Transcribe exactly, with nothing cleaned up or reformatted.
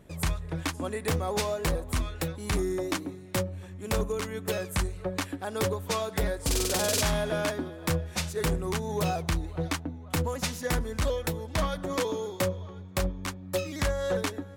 Money in my wallet, yeah. You no go regret it, I no go forget you. Lie, lie, lie. Say you know who I be. Mo ṣiṣẹ́ mi lóru mọ́jú o.